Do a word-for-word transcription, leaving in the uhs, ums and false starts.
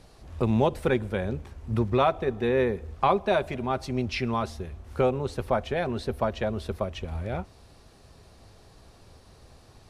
în mod frecvent, dublate de alte afirmații mincinoase, că nu se face aia, nu se face aia, nu se face aia,